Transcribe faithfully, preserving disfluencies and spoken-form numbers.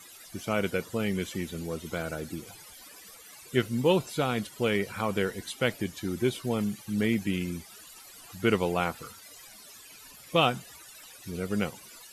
decided that playing this season was a bad idea. If both sides play how they're expected to, this one may be a bit of a laugher. But you never know.